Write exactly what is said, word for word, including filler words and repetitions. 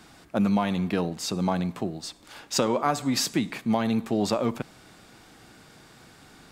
and the mining guilds, so the mining pools. So as we speak, mining pools are open.